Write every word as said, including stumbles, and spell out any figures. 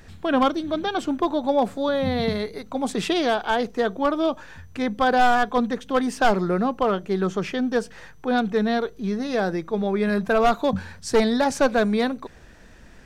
Bueno, Martín, contanos un poco cómo fue, cómo se llega a este acuerdo, que para contextualizarlo, ¿no?, para que los oyentes puedan tener idea de cómo viene el trabajo, se enlaza también